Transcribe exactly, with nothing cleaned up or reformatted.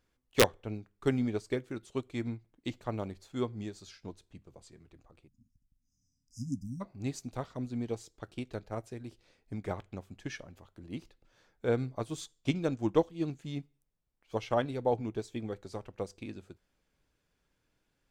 ja, dann können die mir das Geld wieder zurückgeben. Ich kann da nichts für. Mir ist es Schnurzpiepe, was ihr mit dem Paket. Am nächsten Tag haben sie mir das Paket dann tatsächlich im Garten auf den Tisch einfach gelegt. Ähm, also es ging dann wohl doch irgendwie. Wahrscheinlich aber auch nur deswegen, weil ich gesagt habe, da ist Käse für.